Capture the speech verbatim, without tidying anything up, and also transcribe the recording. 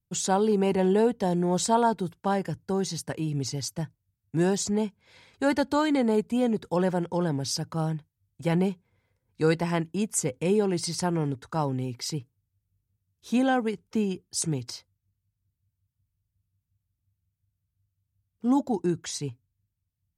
sallii meidän löytää nuo salatut paikat toisesta ihmisestä, myös ne, joita toinen ei tiennyt olevan olemassakaan, ja ne, joita hän itse ei olisi sanonut kauniiksi. Hilary T. Smith. Luku yksi.